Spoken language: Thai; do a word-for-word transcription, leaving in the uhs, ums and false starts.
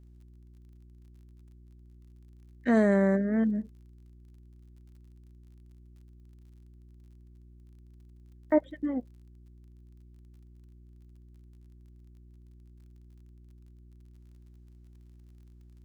อา ใช่ ๆ